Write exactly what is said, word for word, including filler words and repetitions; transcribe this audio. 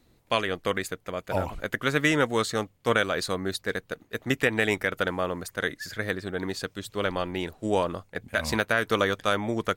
paljon todistettavaa tähän. Oh. Että kyllä se viime vuosi on todella iso mysteeri, että, että miten nelinkertainen maailmanmestari siis rehellisyyden nimissä pystyy olemaan niin huono. Että Joo. siinä täytyy olla jotain muuta